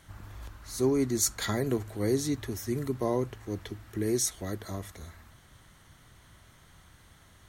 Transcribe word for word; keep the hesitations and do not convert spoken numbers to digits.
So it is kind of crazy to think about what took place right after.